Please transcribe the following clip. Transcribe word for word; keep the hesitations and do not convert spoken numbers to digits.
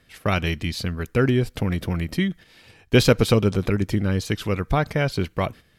It's Friday, December thirtieth, twenty twenty-two. This episode of the thirty-two ninety-six Weather Podcast is brought